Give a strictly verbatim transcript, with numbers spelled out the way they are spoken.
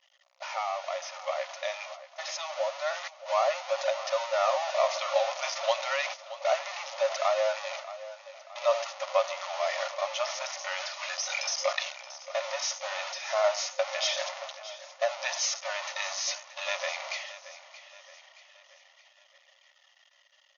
how I survived, and I still wonder why, but until now, after all of this wondering, I believe that I am not the body who I am. I'm just a spirit who lives in this body, and this spirit has a mission, and this spirit is living.